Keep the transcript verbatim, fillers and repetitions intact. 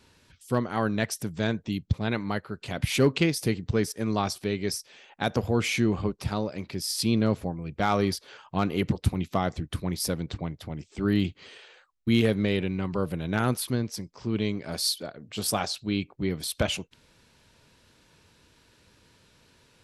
From our next event, the Planet Microcap Showcase, taking place in Las Vegas at the Horseshoe Hotel and Casino, formerly Bally's, on April twenty-fifth through twenty-seventh, twenty twenty-three. We have made a number of announcements, including a, just last week, we have a special